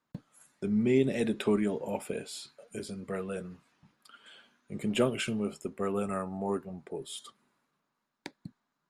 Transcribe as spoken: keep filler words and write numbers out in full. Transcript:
The main editorial office is in Berlin, in conjunction with the Berliner Morgenpost.